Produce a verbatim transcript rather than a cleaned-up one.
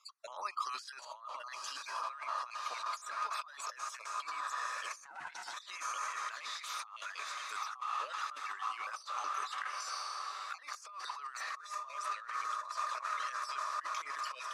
all-inclusive, online e-learning platform that simplifies edtech needs and forwarded to you in ninety-five of the top one hundred U S school districts. iXL delivers personalized learning across comprehensive pre-K to twelve